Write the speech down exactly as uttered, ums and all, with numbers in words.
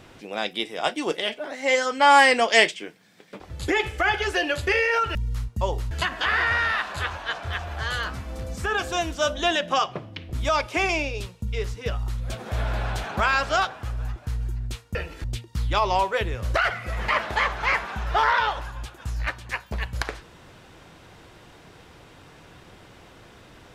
When I get here, are you an extra? Hell no, I ain't no extra. Big Frank is in the building. Oh. Citizens of Lilliput, your king is here. Rise up. Y'all already up. Oh!